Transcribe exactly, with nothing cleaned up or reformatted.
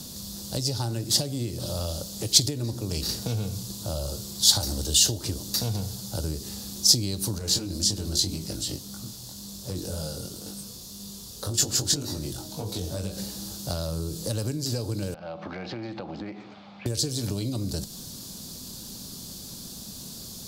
ꯑꯩꯁꯦ ꯍꯥꯟꯅ ꯏꯁꯥꯒꯤ ꯑꯦꯛꯁꯤꯗꯦꯟ ꯑꯃꯈꯛ ꯂꯩ ꯁꯥꯟꯅꯕꯗ ꯁꯣꯛꯈꯤꯕ ꯑꯗꯨꯒꯤ ꯁꯤꯒꯤ ꯐꯨꯜ ꯔꯦꯁꯜ ꯅꯨꯃꯤꯠꯁꯤꯗ ꯃꯁꯤꯒꯤ ꯀꯩꯅꯣꯁꯤ ꯈꯪꯁꯣꯛ ꯁꯣꯛꯆꯤꯜꯂꯛꯄꯅꯤꯅ ꯑꯗ ꯑꯦꯂꯚꯦꯟꯁꯤꯗ ꯑꯩꯈꯣꯏꯅ ꯐꯨꯜ ꯔꯦꯁꯜꯁꯤ ꯇꯧꯕꯁꯤ ꯔꯦꯁꯜꯁꯤ ꯂꯣꯏ ꯉꯝꯗꯅ